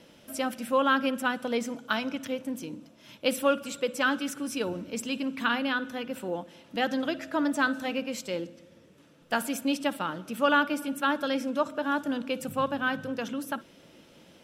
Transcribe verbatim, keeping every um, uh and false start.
Sie auf die Vorlage in zweiter Lesung eingetreten sind. Es folgt die Spezialdiskussion. Es liegen keine Anträge vor. Werden Rückkommensanträge gestellt? Das ist nicht der Fall. Die Vorlage ist in zweiter Lesung durchberaten und geht zur Vorbereitung der Schlussabstimmung